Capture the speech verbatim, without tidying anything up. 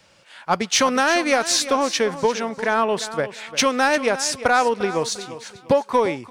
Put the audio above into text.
Aby čo najviac z toho, čo je v Božom kráľovstve, čo najviac spravodlivosti, pokoji,